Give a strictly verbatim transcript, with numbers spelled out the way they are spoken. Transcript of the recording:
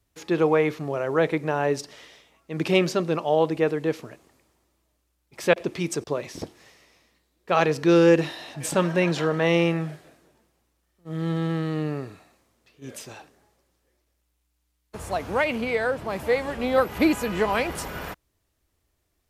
drifted away from what I recognized and became something altogether different, except the pizza place. God is good, and some things remain. Mmm, pizza. It's like right here is my favorite New York pizza joint.